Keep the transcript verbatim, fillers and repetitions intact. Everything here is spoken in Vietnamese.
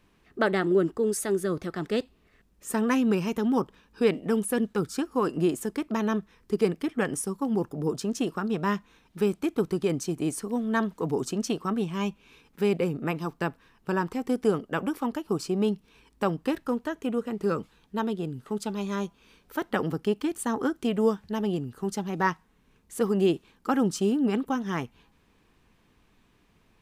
bảo đảm nguồn cung xăng dầu theo cam kết. Sáng nay mười hai tháng một, huyện Đông Sơn tổ chức hội nghị sơ kết ba năm thực hiện kết luận số không một của Bộ Chính trị khóa mười ba về tiếp tục thực hiện chỉ thị số không năm của Bộ Chính trị khóa mười hai về đẩy mạnh học tập và làm theo tư tưởng đạo đức phong cách Hồ Chí Minh, tổng kết công tác thi đua khen thưởng năm hai nghìn không trăm hai mươi hai, phát động và ký kết giao ước thi đua năm hai nghìn không trăm hai mươi ba. Sự hội nghị có đồng chí Nguyễn Quang Hải,